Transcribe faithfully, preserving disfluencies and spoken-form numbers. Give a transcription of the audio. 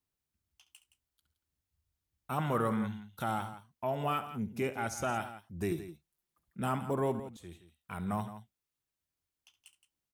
Amụrụ m ka ọnwa nke asaa dị na mkpụrụ ụbọchị anọ.